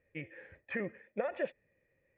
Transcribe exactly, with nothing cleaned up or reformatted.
to not just